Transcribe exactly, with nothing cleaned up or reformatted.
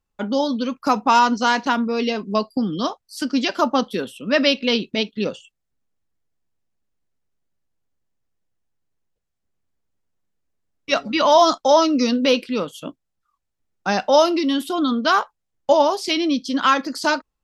Doldurup kapağın zaten böyle vakumlu sıkıca kapatıyorsun ve bekle, bekliyorsun. Bir, bir on gün bekliyorsun. E, on günün sonunda o senin için artık